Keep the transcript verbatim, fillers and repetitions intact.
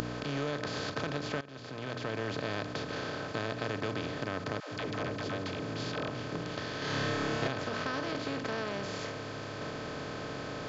U X content strategists and U X writers at uh, at Adobe in our product design team. So, yeah. So how did you guys